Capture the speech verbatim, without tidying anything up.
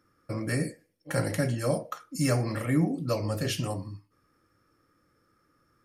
També que en aquest lloc hi ha un riu del mateix nom.